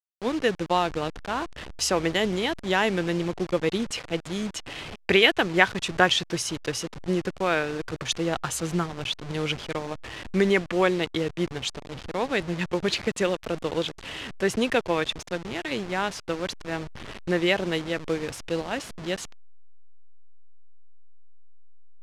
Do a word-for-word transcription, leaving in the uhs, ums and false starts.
секунды, два глотка, все, меня нет, я именно не могу говорить, ходить. При этом я хочу дальше тусить. То есть это не такое, как бы, что я осознала, что мне уже херово. Мне больно и обидно, что мне херово, но я бы очень хотела продолжить. То есть никакого чувства меры, я с удовольствием, наверное, бы спилась, если